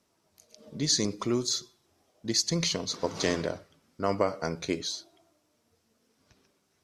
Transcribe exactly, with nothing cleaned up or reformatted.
This includes distinctions of gender, number and case.